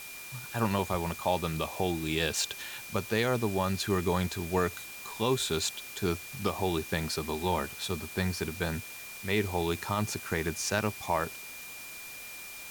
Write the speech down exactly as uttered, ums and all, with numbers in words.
I don't know if I want to call them the holiest, but they are the ones who are going to work closest to the holy things of the Lord. So the things that have been made holy, consecrated, set apart